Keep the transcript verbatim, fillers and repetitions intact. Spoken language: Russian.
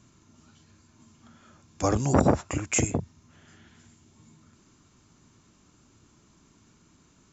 порнуху включи